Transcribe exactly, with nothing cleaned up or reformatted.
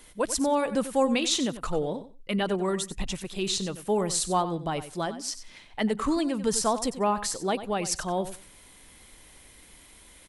What's more, the formation of coal, in other words, the petrification of forests swallowed by floods, and the cooling of basaltic rocks likewise call